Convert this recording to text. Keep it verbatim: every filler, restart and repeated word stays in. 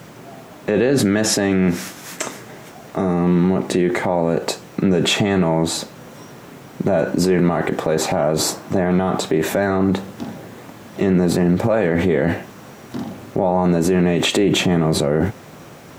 it is missing, um, what do you call it, the channels that Zune Marketplace has. They are not to be found in the Zune player here, while on the Zune H D channels are